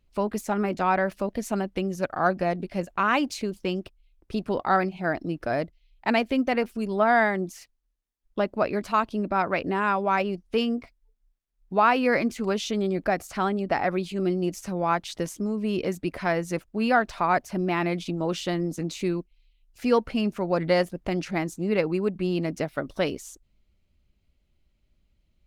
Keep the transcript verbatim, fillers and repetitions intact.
focus on my daughter, focus on the things that are good, because I too think people are inherently good. And I think that if we learned, like what you're talking about right now, why you think, why your intuition and your gut's telling you that every human needs to watch this movie is because if we are taught to manage emotions and to feel pain for what it is, but then transmute it, we would be in a different place.